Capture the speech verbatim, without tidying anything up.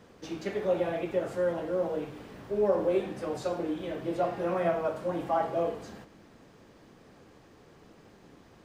You typically got to get there fairly early, or wait until somebody you know gives up. They only have about twenty-five boats.